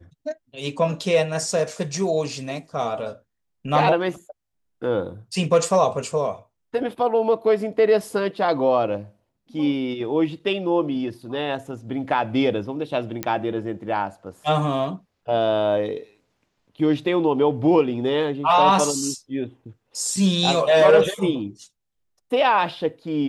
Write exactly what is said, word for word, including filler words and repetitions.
E como que é nessa época de hoje, né, cara? Na Cara, no- mas ah, Sim, pode falar, pode falar. você me falou uma coisa interessante agora, que hoje tem nome isso, né? Essas brincadeiras, vamos deixar as brincadeiras entre aspas, Aham. que hoje tem o nome, é o bullying, né? A gente estava Ah, falando s- disso. sim, é, Agora eu sim, você acha que